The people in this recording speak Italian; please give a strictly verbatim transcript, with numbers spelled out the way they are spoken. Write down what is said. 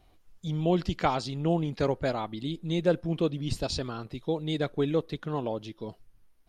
in molti casi non interoperabili né dal punto di vista semantico né da quello tecnologico.